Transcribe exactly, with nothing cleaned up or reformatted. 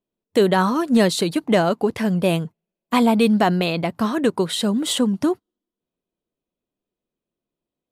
Từ đó, nhờ sự giúp đỡ của thần đèn, Aladdin và mẹ đã có được cuộc sống sung túc.